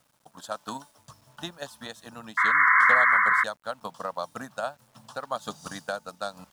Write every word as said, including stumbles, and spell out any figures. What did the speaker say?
dua puluh satu, tim S B S Indonesia telah mempersiapkan beberapa berita, termasuk berita tentang